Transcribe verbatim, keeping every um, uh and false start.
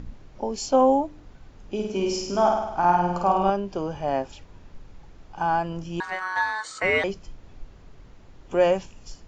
Also, it is not uncommon to have uneven breath